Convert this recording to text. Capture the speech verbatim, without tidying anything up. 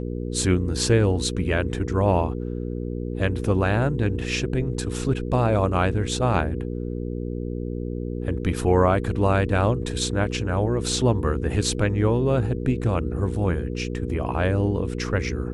Soon the sails began to draw, and the land and shipping to flit by on either side. And before I could lie down to snatch an hour of slumber, the Hispaniola had begun her voyage to the Isle of Treasure.